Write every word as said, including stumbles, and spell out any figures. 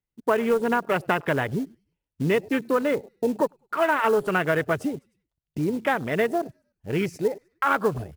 परियोजना प्रस्तावका लागि नेतृत्वले उनको कडा आलोचना गरेपछि टिमका म्यानेजर रिसले आगो भए।